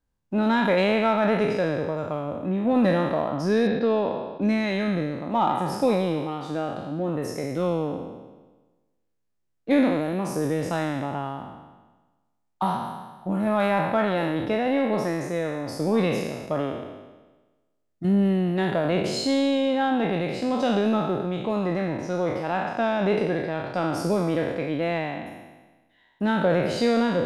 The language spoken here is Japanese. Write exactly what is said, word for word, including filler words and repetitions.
のなんか映画が出てきたりとか、だから日本でなんかずっとね、読んでるのが、まあ、すごいいいお話だと思うんですけれど、いうのもありますベイサイ読んだら。あ、これはやっぱりあの池田涼子先生はすごいですよ、やっぱり。うん、なんか歴史なんだけど、歴史もちゃんとうまく踏み込んで、でもすごいキャラクター、出てくるキャラクターもすごい魅力的で、なんか歴史をなんか